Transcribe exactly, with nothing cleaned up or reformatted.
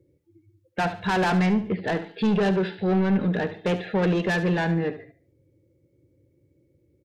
Das Parlament ist als Tiger gesprungen und als Bettvorleger gelandet.